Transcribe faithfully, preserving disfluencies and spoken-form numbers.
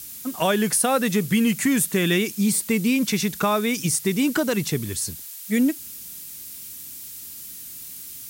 Aylık sadece bin iki yüz T L'ye istediğin çeşit kahveyi istediğin kadar içebilirsin. Günlük